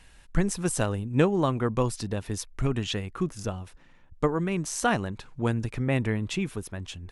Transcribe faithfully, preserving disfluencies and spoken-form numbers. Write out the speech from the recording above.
Prince Vasily no longer boasted of his protege Kutuzov, but remained silent when the commander-in-chief was mentioned.